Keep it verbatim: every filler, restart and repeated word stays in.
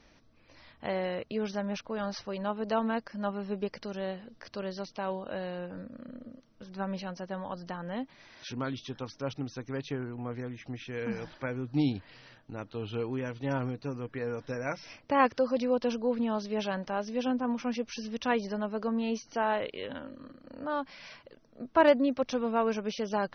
już zamieszkują swój nowy domek, nowy wybieg, który, który został z dwa miesiące temu oddany. Trzymaliście to w strasznym sekrecie, umawialiśmy się od paru dni na to, że ujawniamy to dopiero teraz. Tak, tu chodziło też głównie o zwierzęta. Zwierzęta muszą się przyzwyczaić do nowego miejsca. No, parę dni potrzebowały, żeby się